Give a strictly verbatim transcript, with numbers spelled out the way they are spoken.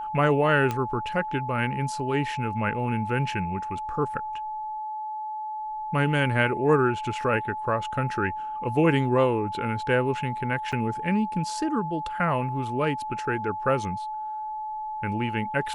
My wires were protected by an insulation of my own invention, which was perfect. My men had orders to strike across country, avoiding roads and establishing connection with any considerable town whose lights betrayed their presence, and leaving extra